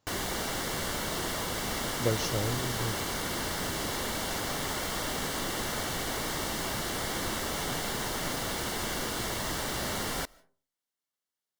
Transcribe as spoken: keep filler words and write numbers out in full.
Большая любовь.